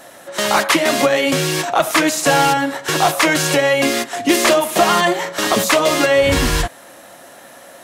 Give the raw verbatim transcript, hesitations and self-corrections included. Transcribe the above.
I can't wait, a first time, a first date. You're so fine, I'm so late.